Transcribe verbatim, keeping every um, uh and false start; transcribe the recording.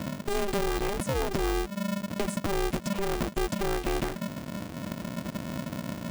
You do not answer, madame, exclaimed the terrible interrogator.